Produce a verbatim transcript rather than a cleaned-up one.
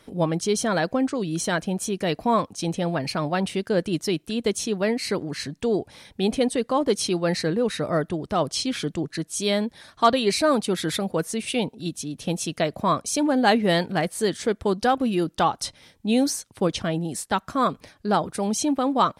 我们接下来关注一下天气概况。今天晚上湾区各地最低的气温是五十度，明天最高的气温是六十二度到七十度之间。好的，以上就是生活资讯以及天气概况。新闻来源来自 triple w dot news for chinese dot com 老中新闻网。